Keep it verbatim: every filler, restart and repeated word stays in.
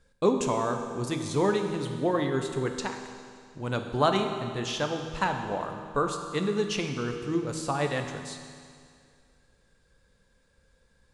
Otar was exhorting his warriors to attack when a bloody and disheveled Padwar burst into the chamber through a side entrance.